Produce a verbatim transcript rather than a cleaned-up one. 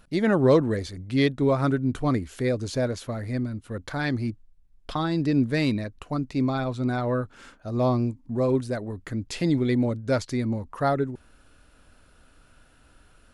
Even a road racer geared to one hundred twenty failed to satisfy him, and for a time he pined in vain at twenty miles an hour along roads that were continually more dusty and more crowded.